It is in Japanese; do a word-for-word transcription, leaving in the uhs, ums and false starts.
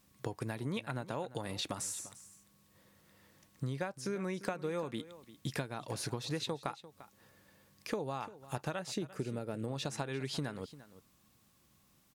僕なりにあなたを応援します。にがつむいか土曜日、いかがお過ごしでしょうか。今日は新しい車が納車される日なので、